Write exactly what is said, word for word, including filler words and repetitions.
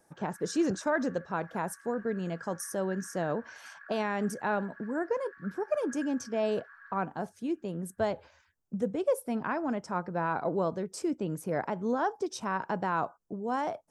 podcast, but she's in charge of the podcast for Bernina called So and So. And um, we're going to, we're going to dig in today on a few things, but the biggest thing I want to talk about, well, there are two things here. I'd love to chat about what